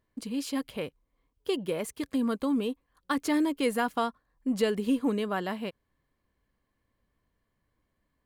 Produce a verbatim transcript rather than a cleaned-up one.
مجھے شک ہے کہ گیس کی قیمتوں میں اچانک اضافہ جلد ہی ہونے والا ہے۔